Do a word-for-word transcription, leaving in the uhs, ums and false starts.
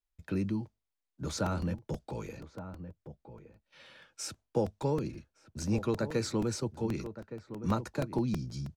klidu dosáhne pokoje. Dosáhne pokoje. Z pokoji vzniklo také sloveso kojit. Matka kojí dítě.